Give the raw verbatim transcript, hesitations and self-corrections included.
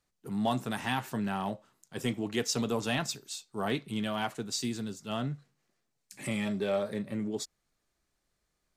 a month and a half from now, I think we'll get some of those answers, right? You know, after the season is done, and uh, and, and we'll